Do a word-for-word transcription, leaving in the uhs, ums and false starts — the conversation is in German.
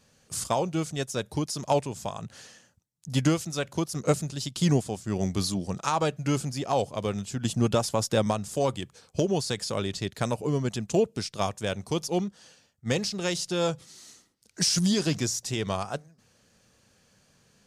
Frauen dürfen jetzt seit kurzem Auto fahren. Die dürfen seit kurzem öffentliche Kinovorführungen besuchen. Arbeiten dürfen sie auch, aber natürlich nur das, was der Mann vorgibt. Homosexualität kann auch immer mit dem Tod bestraft werden. Kurzum, Menschenrechte, schwieriges Thema.